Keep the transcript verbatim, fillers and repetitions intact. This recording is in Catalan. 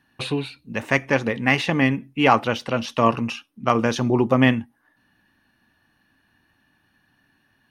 defectes de naixement i altres trastorns del desenvolupament.